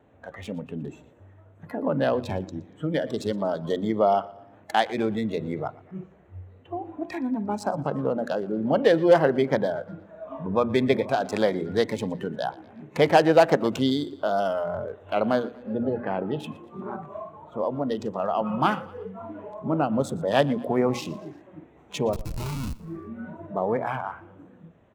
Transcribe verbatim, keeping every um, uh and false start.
ka kashe mutum da shi. Kaga wannan ya wuce haƙƙi. Su ne ake ce ma Geneva, ƙa'idojin Geneva. To mutanen nan ba sa amfani da wannan ƙa'idodi. Wanda ya zo ya harbe ka da babban bindiga ta artillery zai kashe mutum ɗaya. Kai ka je za ka ɗauki ƙaramar bindiga ka harbe shi. So abubuwan da yake faru amma muna musu bayani ko yaushe cewa ba wai a'a